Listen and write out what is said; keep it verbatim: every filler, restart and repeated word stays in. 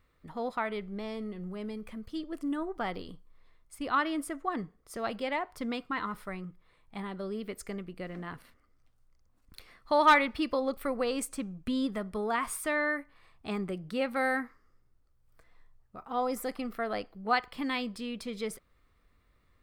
And wholehearted men and women compete with nobody. It's the audience of one. So I get up to make my offering, and I believe it's going to be good enough. Wholehearted people look for ways to be the blesser and the giver. We're always looking for, like, what can I do to just